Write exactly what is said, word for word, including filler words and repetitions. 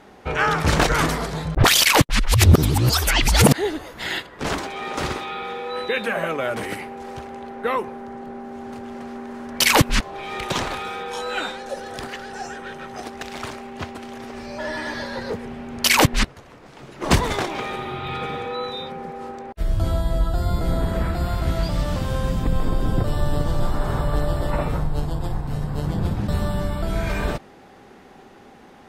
Get the hell out of here. Go!